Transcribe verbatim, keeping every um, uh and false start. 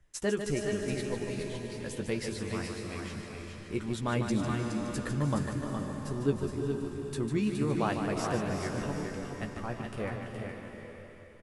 Instead of taking these publications as the basis of my information, it was my duty to come among you, to live with you, to read your life by studying your public and private care.